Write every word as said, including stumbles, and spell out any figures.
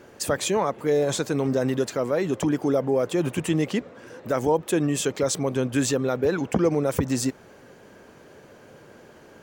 Satisfaction après un certain nombre d'années de travail de tous les collaborateurs, de toute une équipe, d'avoir obtenu ce classement d'un deuxième label où tout le monde a fait des